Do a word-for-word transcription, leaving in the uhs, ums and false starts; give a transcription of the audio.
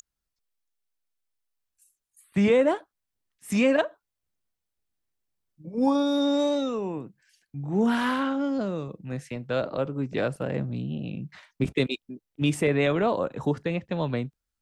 ¿Sí era? ¿Sí era? ¡Wow! ¡Wow! Me siento orgulloso de mí. Viste, mi, mi cerebro justo en este momento